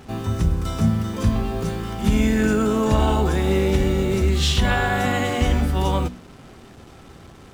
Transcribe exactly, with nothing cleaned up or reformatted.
You always shine for me.